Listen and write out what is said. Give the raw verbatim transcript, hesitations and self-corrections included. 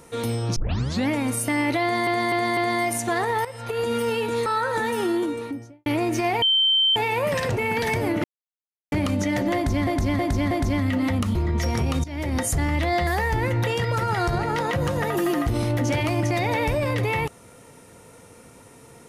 जय सरस्वती आई, जय जय देवी जग जय जय जय जननी, जय जय सरस्वती माई, जय जय